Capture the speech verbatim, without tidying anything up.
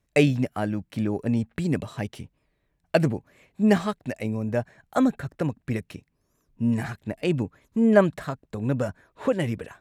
ꯑꯩꯅ ꯑꯥꯂꯨ ꯀꯤꯂꯣ ꯑꯅꯤ ꯄꯤꯅꯕ ꯍꯥꯏꯈꯤ, ꯑꯗꯨꯕꯨ ꯅꯍꯥꯛꯅ ꯑꯩꯉꯣꯟꯗ ꯑꯃꯈꯛꯇꯃꯛ ꯄꯤꯔꯛꯈꯤ꯫ ꯅꯍꯥꯛꯅ ꯑꯩꯕꯨ ꯅꯝꯊꯥꯛ ꯇꯧꯅꯕ ꯍꯣꯠꯅꯔꯤꯕꯔꯥ?